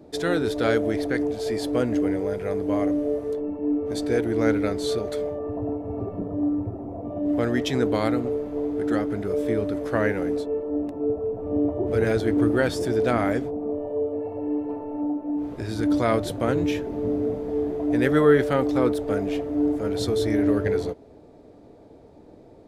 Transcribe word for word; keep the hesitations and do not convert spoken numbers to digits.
At the start of this dive, we expected to see sponge when it landed on the bottom. Instead, we landed on silt. Upon reaching the bottom, we drop into a field of crinoids. But as we progress through the dive, this is a cloud sponge, and everywhere we found cloud sponge, we found associated organisms.